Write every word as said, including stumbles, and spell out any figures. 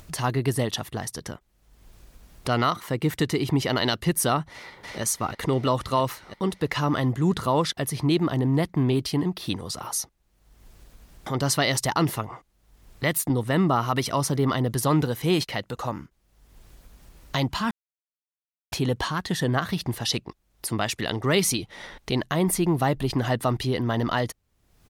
Tage Gesellschaft leistete. Danach vergiftete ich mich an einer Pizza, es war Knoblauch drauf, und bekam einen Blutrausch, als ich neben einem netten Mädchen im Kino saß. Und das war erst der Anfang. Letzten November habe ich außerdem eine besondere Fähigkeit bekommen. Ein paar telepathische Nachrichten verschicken, zum Beispiel an Gracie, den einzigen weiblichen Halbvampir in meinem Alter.